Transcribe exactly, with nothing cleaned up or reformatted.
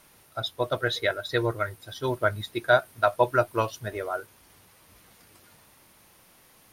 Es pot apreciar la seva organització urbanística de poble clos medieval.